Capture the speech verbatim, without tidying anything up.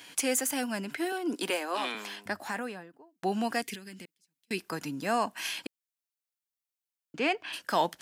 에서 사용하는 표현이래요. 음. 그러니까 괄호 열고 뭐뭐가 들어간다 이렇게 적혀 있거든요. 그 업